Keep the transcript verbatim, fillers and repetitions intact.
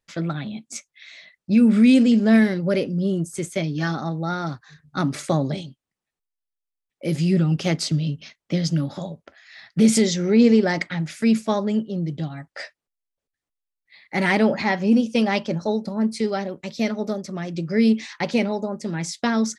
self-reliant. You really learn what it means to say, Ya Allah, I'm falling. If you don't catch me, there's no hope. This is really like I'm free falling in the dark. And I don't have anything I can hold on to. I don't, I can't hold on to my degree. I can't hold on to my spouse.